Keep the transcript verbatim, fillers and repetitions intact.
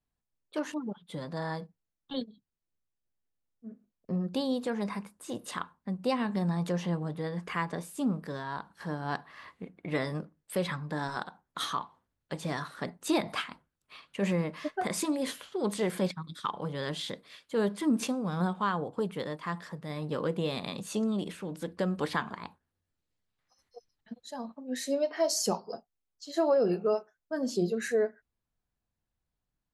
就是我觉得第一，嗯，第一就是他的技巧，那第二个呢，就是我觉得他的性格和人非常的好，而且很健谈，就是他心理素质非常的好，我觉得是。就是郑清文的话，我会觉得他可能有一点心理素质跟不上来。这样会不会是因为太小了？其实我有一个问题，就是